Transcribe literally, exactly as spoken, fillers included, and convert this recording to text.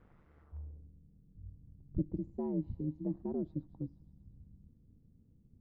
Потрясающе, у тебя хороший вкус.